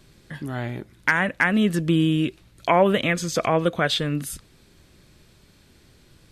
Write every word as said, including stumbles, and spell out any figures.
Right. I, I need to be all the answers to all the questions